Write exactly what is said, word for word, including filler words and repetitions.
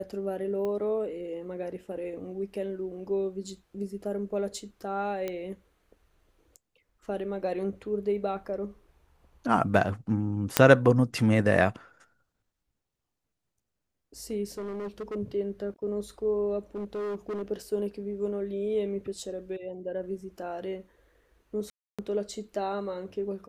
a trovare loro e magari fare un weekend lungo, vigi- visitare un po' la città e fare magari un tour dei Bacaro. Ah, beh, mm, sarebbe un'ottima idea. Sì, sono molto contenta. Conosco appunto alcune persone che vivono lì e mi piacerebbe andare a visitare non soltanto la città, ma anche qualcosa